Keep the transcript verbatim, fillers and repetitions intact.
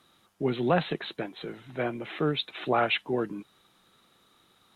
was less expensive than the first Flash Gordon.